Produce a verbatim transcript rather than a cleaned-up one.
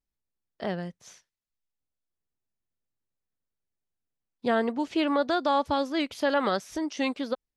Evet. Yani bu firmada daha fazla yükselemezsin çünkü